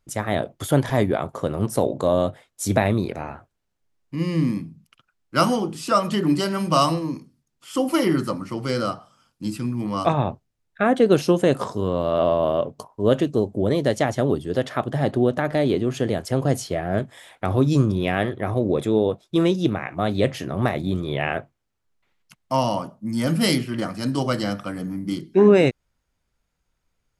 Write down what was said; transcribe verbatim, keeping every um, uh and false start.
家呀，不算太远，可能走个几百米吧。嗯，然后像这种健身房收费是怎么收费的？你清楚吗？啊，它这个收费和和这个国内的价钱，我觉得差不太多，大概也就是两千块钱，然后一年，然后我就因为一买嘛，也只能买一年。哦，年费是两千多块钱合人民币。对